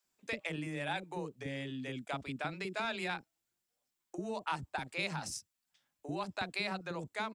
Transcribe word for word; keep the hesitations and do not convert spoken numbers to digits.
el liderazgo del, del capitán de Italia, hubo hasta quejas. Hubo hasta quejas de los,